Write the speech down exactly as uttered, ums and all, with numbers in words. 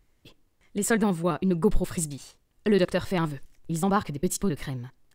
Les soldats envoient une GoPro Frisbee. Le docteur fait un vœu. Ils embarquent des petits pots de crème.